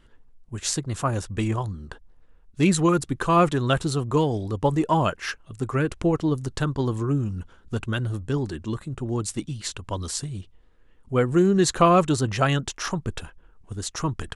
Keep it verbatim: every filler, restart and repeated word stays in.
which signifieth beyond. These words be carved in letters of gold upon the arch of the great portal of the temple of Rune that men have builded, looking towards the east upon the sea, where Rune is carved as a giant trumpeter with his trumpet